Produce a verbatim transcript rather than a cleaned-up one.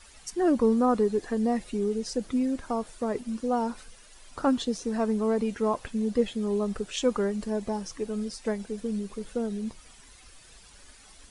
Snowball nodded at her nephew with a subdued, half-frightened laugh, conscious of having already dropped an additional lump of sugar into her basket on the strength of the nuclear ferment.